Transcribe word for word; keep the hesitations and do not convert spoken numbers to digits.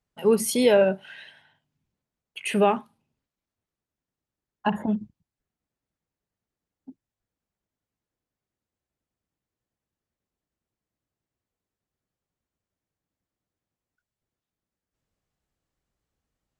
Aussi, heu tu vois? À fond.